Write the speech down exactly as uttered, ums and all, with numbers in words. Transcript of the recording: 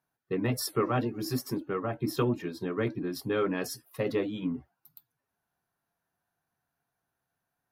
They met sporadic resistance from Iraqi soldiers and irregulars known as Fedayeen.